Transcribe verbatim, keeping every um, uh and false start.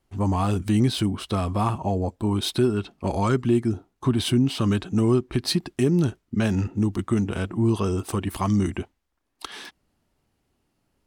hvor meget vingesus der var over både stedet og øjeblikket, kunne det synes som et noget petit emne, manden nu begyndte at udrede for de fremmødte.